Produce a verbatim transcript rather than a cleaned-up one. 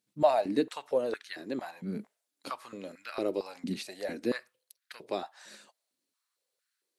mahallede top oynadık yani, değil mi? Hani kapının önünde arabaların geçtiği yerde topa